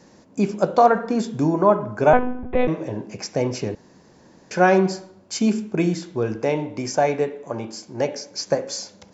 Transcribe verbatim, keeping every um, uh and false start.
If authorities do not grant them an extension, the shrine's chief priest will then decide on its next steps.